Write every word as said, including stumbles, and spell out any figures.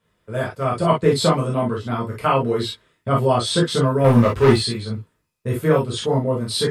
that. Uh, to update some of the numbers now, the Cowboys have lost six in a row in the preseason. They failed to score more than six